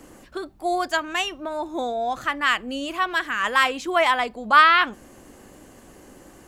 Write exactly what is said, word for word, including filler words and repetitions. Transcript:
คือกูจะไม่โมโหขนาดนี้ถ้ามหาลัยช่วยอะไรกูบ้าง